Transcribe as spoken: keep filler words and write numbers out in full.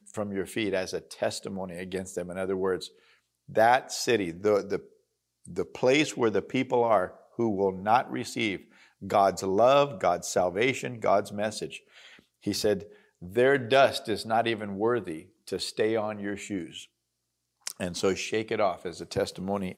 from your feet as a testimony against them. In other words, that city, the, the, the place where the people are who will not receive God's love, God's salvation, God's message. He said, their dust is not even worthy to stay on your shoes. And so shake it off as a testimony